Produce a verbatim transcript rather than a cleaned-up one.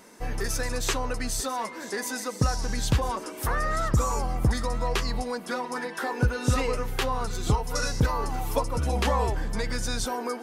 This ain't a song to be sung, this is a block to be spun. Go, we gon' go evil and dumb when it come to the love of the funds. It's all for the dough, fuck up a roll. Niggas is home and